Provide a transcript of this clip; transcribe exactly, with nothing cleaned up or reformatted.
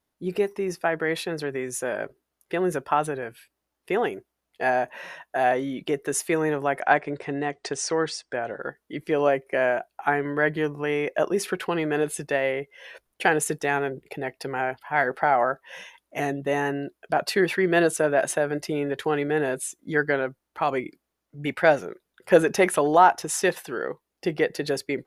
you get these vibrations or these uh, feelings of positive feeling. Uh, uh, you get this feeling of like, I can connect to source better. You feel like uh, I'm regularly, at least for twenty minutes a day, trying to sit down and connect to my higher power. And then about two or three minutes of that seventeen to twenty minutes, you're going to probably be present, because it takes a lot to sift through to get to just being